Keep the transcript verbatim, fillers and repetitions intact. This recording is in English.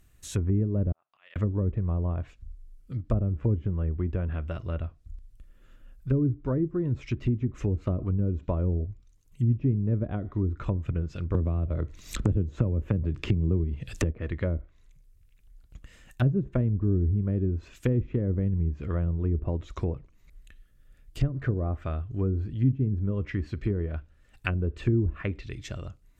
severe letter I ever wrote in my life, but unfortunately we don't have that letter. Though his bravery and strategic foresight were noticed by all, Eugene never outgrew his confidence and bravado that had so offended King Louis a decade ago. As his fame grew, he made his fair share of enemies around Leopold's court. Count Carafa was Eugene's military superior, and the two hated each other.